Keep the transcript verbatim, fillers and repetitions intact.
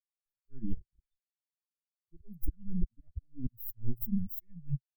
thirty acres. So those gentlemen began to themselves and their family